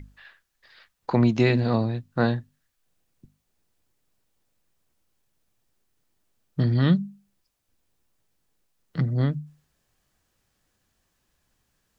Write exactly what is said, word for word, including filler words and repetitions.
Comme idée, là, ouais. Ouais. Mhm. Mhm.